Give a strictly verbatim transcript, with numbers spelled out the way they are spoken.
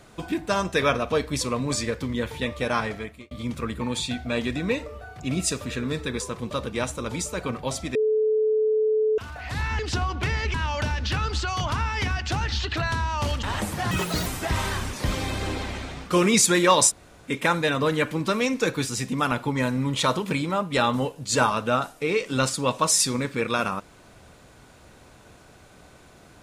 più tante, guarda, poi qui sulla musica tu mi affiancherai perché gli intro li conosci meglio di me. Inizia ufficialmente questa puntata di Hasta la Vista con ospite con i suoi ospiti che cambiano ad ogni appuntamento, e questa settimana, come annunciato prima, abbiamo Giada e la sua passione per la radio.